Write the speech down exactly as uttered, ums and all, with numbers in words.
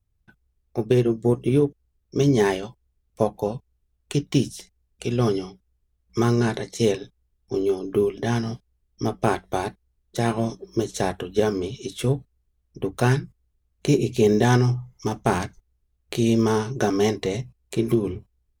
Obedo but yup me nyayo poko ki tic ki lonyo ma ngat acel onyo dul dano mapat pat cako me cato jami i cuk, dukan ki i kin dano mapat ki ma gamente ki dul.